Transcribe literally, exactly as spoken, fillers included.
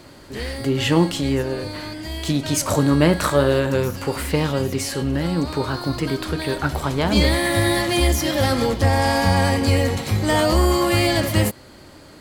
Des gens qui, euh, qui, qui se chronomètrent euh, pour faire des sommets ou pour raconter des trucs incroyables. Viens, viens sur la montagne, là où il fait